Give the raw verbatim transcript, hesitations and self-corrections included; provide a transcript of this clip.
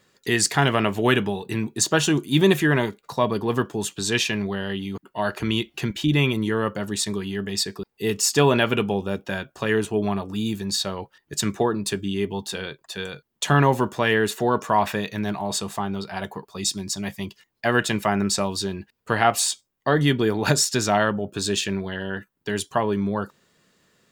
is kind of unavoidable, in especially even if you're in a club like Liverpool's position where you are com- competing in Europe every single year, basically. It's still inevitable that that players will want to leave. And so it's important to be able to to turn over players for a profit and then also find those adequate placements. And I think Everton find themselves in perhaps arguably a less desirable position where there's probably more